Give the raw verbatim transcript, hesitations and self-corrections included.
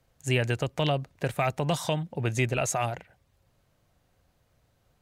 زيادة الطلب بترفع التضخم وبتزيد الأسعار.